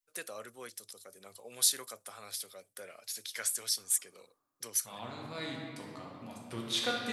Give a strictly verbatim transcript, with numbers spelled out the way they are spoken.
ってたアルバイトとかでなんか面白かった話とかあったらちょっと聞かせてほしいんですけど、どうですかね。アルバイトか。まあ、どっちかって